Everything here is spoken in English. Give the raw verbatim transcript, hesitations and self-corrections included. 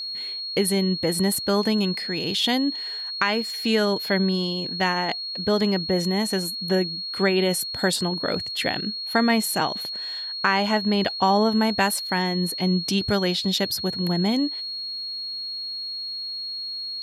is in business building and creation. I feel for me that building a business is the greatest personal growth gym for myself. I have made all of my best friends and deep relationships with women